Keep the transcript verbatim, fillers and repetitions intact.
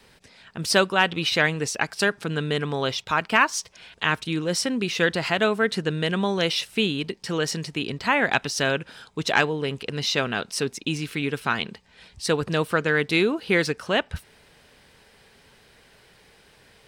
I'm so glad to be sharing this excerpt from the Minimalish podcast. After you listen, be sure to head over to the Minimalish feed to listen to the entire episode, which I will link in the show notes, so it's easy for you to find. So with no further ado, here's a clip.